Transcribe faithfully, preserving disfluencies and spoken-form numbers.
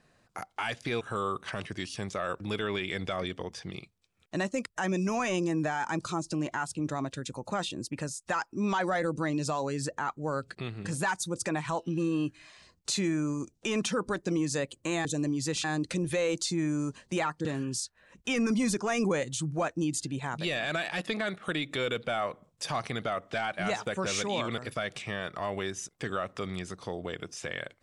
I feel her contributions are literally invaluable to me. And I think I'm annoying in that I'm constantly asking dramaturgical questions because that my writer brain is always at work because mm-hmm. that's what's going to help me to interpret the music and, and the musician and convey to the actors in the music language what needs to be happening. Yeah, and I, I think I'm pretty good about talking about that aspect yeah, of it, sure. even if I can't always figure out the musical way to say it.